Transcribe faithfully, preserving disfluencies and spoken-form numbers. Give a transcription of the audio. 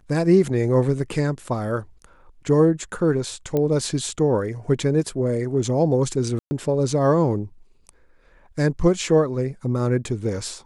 That evening, over the campfire, George Curtis told us his story, which in its way was almost as eventful as our own, and put shortly amounted to this.